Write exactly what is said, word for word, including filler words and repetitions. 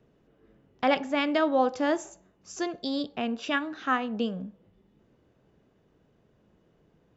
Alexander Wolters, Sun Yee and Chiang Hai Ding.